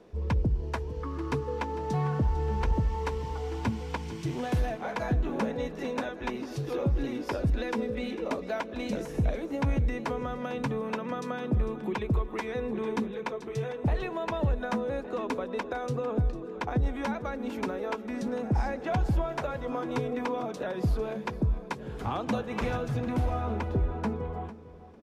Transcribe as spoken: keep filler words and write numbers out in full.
In my life, I can do anything I please, so please, just let me be, oh God, please. Everything we did on my mind do, on my mind do, could it comprehend do, could it comprehend. Early mama when I wake up, I did thank God. And if you have an issue, now your business. I just want all the money in the world, I swear. I want all the girls in the world.